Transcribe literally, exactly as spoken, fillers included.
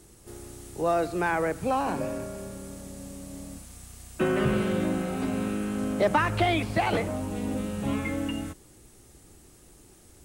was my reply. If I can't sell it,